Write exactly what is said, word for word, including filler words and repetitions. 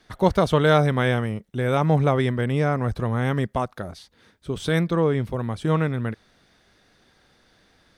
Las costas soleadas de Miami, le damos la bienvenida a nuestro Miami Podcast, su centro de información en el mercado.